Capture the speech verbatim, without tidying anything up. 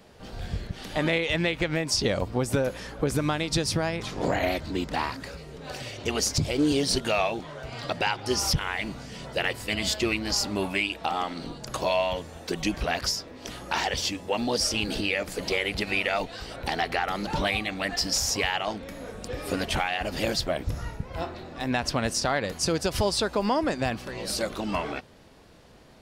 And they and they convinced you. Was the was the money just right? Drag me back. It was ten years ago, about this time, that I finished doing this movie um, called The Duplex. I had to shoot one more scene here for Danny DeVito, and I got on the plane and went to Seattle for the tryout of Hairspray. Oh, and that's when it started. So it's a full circle moment then for you. Full circle moment.